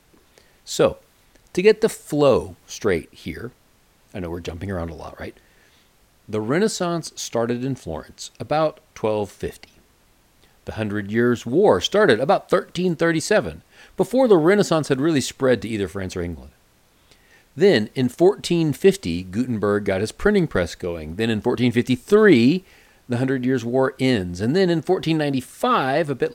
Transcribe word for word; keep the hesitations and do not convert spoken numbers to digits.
So, to get the flow straight here, I know we're jumping around a lot, right? The Renaissance started in Florence about twelve fifty. The Hundred Years' War started about thirteen thirty-seven, before the Renaissance had really spread to either France or England. Then, in fourteen fifty, Gutenberg got his printing press going. Then in fourteen fifty-three, the Hundred Years' War ends. And then in fourteen ninety-five, a bit